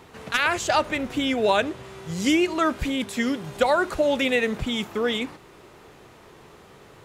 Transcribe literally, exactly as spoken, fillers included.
Ash up in P one, Yeetler P two, Dark holding it in P three.